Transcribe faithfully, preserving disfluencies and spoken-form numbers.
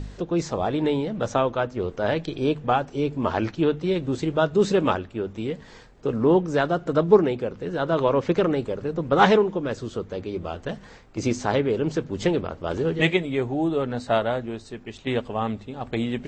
तो कोई सवाल ही नहीं है। बसा औकात ये होता है कि एक बात एक महल की होती है, एक दूसरी बात दूसरे महल की होती है, तो लोग ज्यादा तदब्बुर नहीं करते, ज्यादा गौर व फिक्र नहीं करते, तो बज़ाहिर उनको महसूस होता है कि ये बात है, किसी साहिब इल्म से पूछेंगे बात वाज़ेह हो जाएगी। लेकिन यहूद और नसारा जो इससे पिछली अक़वाम थी, आप कहिए